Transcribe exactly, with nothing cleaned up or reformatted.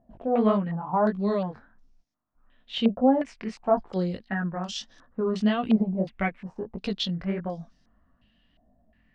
Left her alone in a hard world. She glanced distrustfully at Ambrosch, who was now eating his breakfast at the kitchen table.